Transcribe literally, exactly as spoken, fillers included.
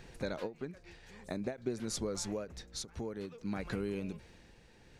that I opened, and that business was what supported my career in the